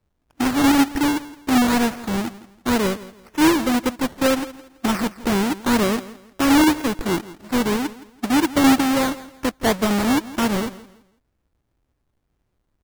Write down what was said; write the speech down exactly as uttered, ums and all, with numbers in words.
महामंत्री कुमार सिंह आरो स्त्री दम्पतिफोर महात्मा आरो तामिल सावथुन जेरै वीरबंदिया, पेट्टादमन आरो